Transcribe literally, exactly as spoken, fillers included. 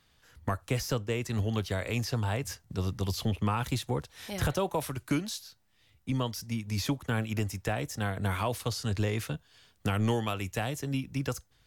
Marquez dat deed in honderd jaar eenzaamheid. Dat het, dat het soms magisch wordt. Ja. Het gaat ook over de kunst. Iemand die, die zoekt naar een identiteit, naar, naar houvast in het leven, naar normaliteit. En die, die dat